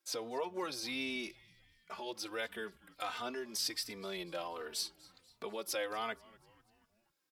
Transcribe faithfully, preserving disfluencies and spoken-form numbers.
So World War Z holds the record one hundred sixty million dollars. But what's ironic